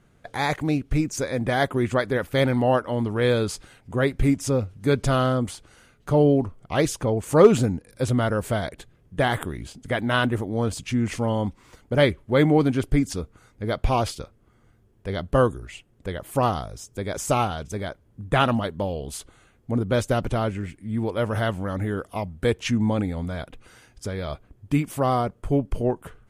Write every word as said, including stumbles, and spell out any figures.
Acme Pizza and Daiquiris right there at Fannin Mart on the Res. Great pizza, good times, cold, ice cold, frozen, as a matter of fact. Daiquiris. They got nine different ones to choose from. But hey, way more than just pizza. They got pasta. They got burgers. They got fries. They got sides. They got dynamite balls. One of the best appetizers you will ever have around here. I'll bet you money on that. It's a uh, deep-fried pulled pork